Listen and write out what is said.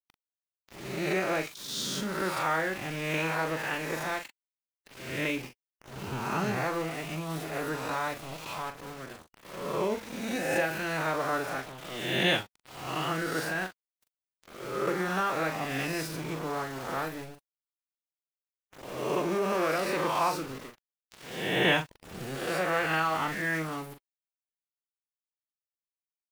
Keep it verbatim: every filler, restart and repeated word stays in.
you get like super tired and may have a panic attack. Maybe. I don't ever want anyone to ever die from a hot overdose. Oh, you definitely have a heart attack. Yeah. one hundred percent. But you're not like a menace to people while you're driving. Oh, who knows what else they could possibly do. Yeah. Just like right now, I'm hearing um,